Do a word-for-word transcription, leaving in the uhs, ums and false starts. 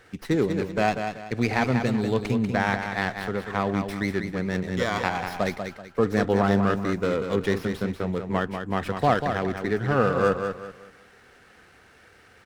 too, and if that if we haven't been looking back at sort of how we treated women in yeah. the past, like for example Ryan Murphy, the O J Simpson film with Mar- Marsha Clark, and how we treated her, or